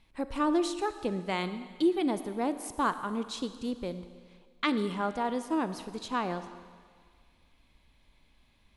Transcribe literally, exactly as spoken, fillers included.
Her pallor struck him then, even as the red spot on her cheek deepened, and he held out his arms for the child.